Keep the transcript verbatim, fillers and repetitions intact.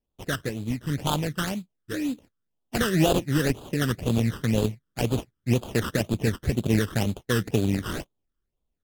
stuff that you can comment on. I don't let it really form opinions for me. I just look for stuff because typically you're from third police.